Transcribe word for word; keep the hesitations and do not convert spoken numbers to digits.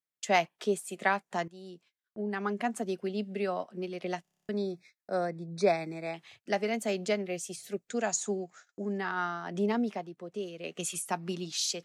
cioè che si tratta di una mancanza di equilibrio nelle relazioni uh, di genere. La violenza di genere si struttura su una dinamica di potere che si stabilisce